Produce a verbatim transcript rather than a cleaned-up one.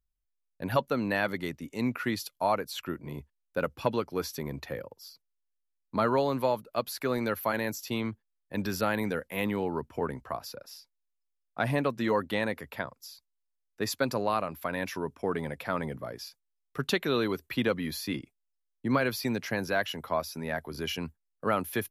and help them navigate the increased audit scrutiny that a public listing entails. My role involved upskilling their finance team and designing their annual reporting process. I handled the organic accounts. They spent a lot on financial reporting and accounting advice, particularly with P W C. You might have seen the transaction costs in the acquisition, around fifty